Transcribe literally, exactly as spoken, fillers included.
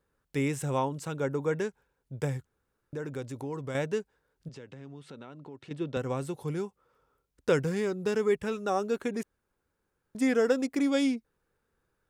तेज़ हवाउनि सां गॾोगॾु दहिकंदड़ गजगोड़ बैदि जॾहिं मूं सनान कोठीअ जो दरवाज़ो खोलियो, तॾहिं अंदरि वेठल नांग खे ॾिसी मुंहिंजी रड़ि निकिरी वेई।